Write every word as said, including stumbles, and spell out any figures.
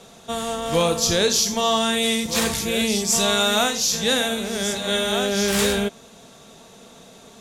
با چشمایی که خیزش